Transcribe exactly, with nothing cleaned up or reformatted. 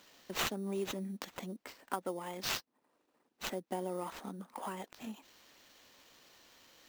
"I've some reason to think otherwise," said Bellerophon quietly.